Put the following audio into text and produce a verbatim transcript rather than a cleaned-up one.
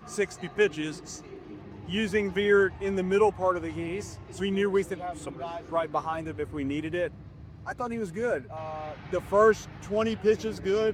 sixty pitches, using veer in the middle part of the geese, so we knew we could have some guys right behind him if we needed it. I thought he was good. Uh, the first twenty pitches good.